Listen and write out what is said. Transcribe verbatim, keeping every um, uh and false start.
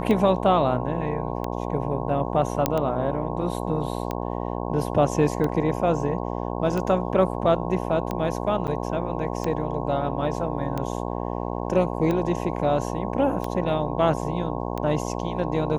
que voltar lá, né? Eu acho que eu vou dar uma passada lá. Era um dos, dos, dos passeios que eu queria fazer. Mas eu tava preocupado de fato mais com a noite, sabe? Onde é que seria um lugar mais ou menos tranquilo de ficar assim, pra, sei lá, um barzinho na esquina de onde eu